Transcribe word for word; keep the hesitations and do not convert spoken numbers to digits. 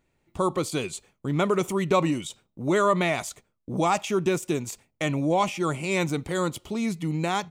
purposes. Remember the three W's. Wear a mask, watch your distance, and wash your hands. And parents, please do not